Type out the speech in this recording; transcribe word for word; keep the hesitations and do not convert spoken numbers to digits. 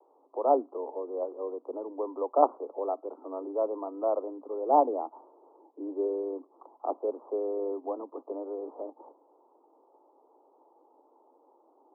por alto o de, o de tener un buen blocaje o la personalidad de mandar dentro del área y de hacerse, bueno, pues tener esa,